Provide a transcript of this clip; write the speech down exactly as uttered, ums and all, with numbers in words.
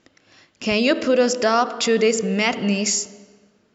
Can you put a stop to this madness?